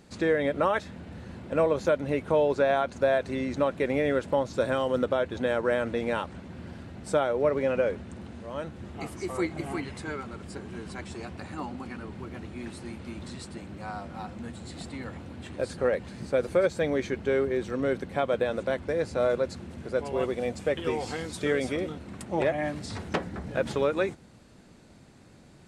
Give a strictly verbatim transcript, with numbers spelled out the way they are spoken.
Steering at night, and all of a sudden he calls out that he's not getting any response to the helm and the boat is now rounding up. So what are we going to do, Ryan? If, if we if we determine that it's, that it's actually at the helm, we're going to we're going to use the, the existing uh, uh, emergency steering. Which is, that's correct. So the first thing we should do is remove the cover down the back there. So let's because that's well, where we can inspect the steering gear. All yep. hands. Absolutely.